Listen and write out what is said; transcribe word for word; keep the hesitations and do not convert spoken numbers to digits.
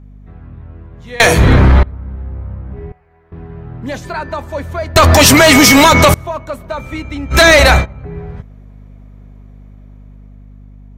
Yeah. Minha estrada foi feita com os mesmos motherfuckers da vida inteira.